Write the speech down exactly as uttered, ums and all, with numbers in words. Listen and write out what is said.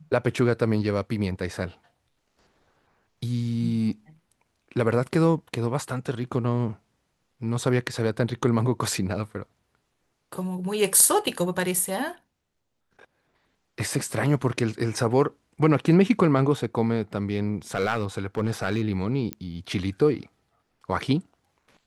La pechuga también lleva pimienta y sal. Y la verdad quedó, quedó bastante rico, no, no sabía que sabía tan rico el mango cocinado, pero Como muy exótico, me parece, ¿ah? es extraño porque el, el sabor, bueno, aquí en México el mango se come también salado, se le pone sal y limón y, y chilito y, o ají.